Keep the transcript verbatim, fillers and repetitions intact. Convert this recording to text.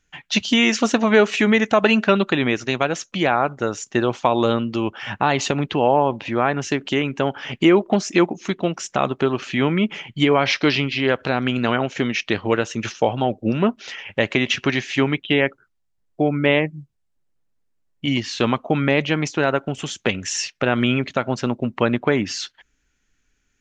De que, se você for ver o filme, ele tá brincando com ele mesmo. Tem várias piadas, entendeu? Falando, ah, isso é muito óbvio, ah, não sei o quê. Então, eu, cons- eu fui conquistado pelo filme, e eu acho que hoje em dia, pra mim, não é um filme de terror, assim, de forma alguma. É aquele tipo de filme que é comédia. Isso, é uma comédia misturada com suspense. Pra mim, o que tá acontecendo com o Pânico é isso.